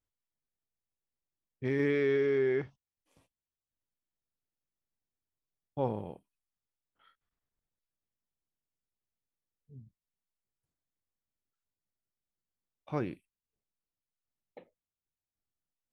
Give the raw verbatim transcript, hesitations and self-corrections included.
へえ、はあ。うん、はい。